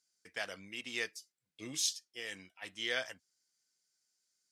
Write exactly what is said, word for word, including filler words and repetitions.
like that immediate boost in idea and